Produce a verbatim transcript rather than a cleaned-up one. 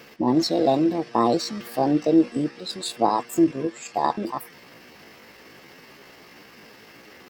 Manche Länder weichen von den üblichen schwarzen Buchstaben ab.